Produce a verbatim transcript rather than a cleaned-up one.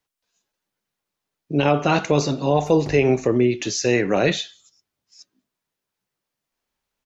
Now that was an awful thing for me to say, right?